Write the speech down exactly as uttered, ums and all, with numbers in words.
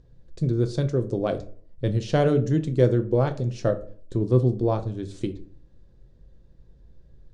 into the center of the light, and his shadow drew together black and sharp to a little blot at his feet.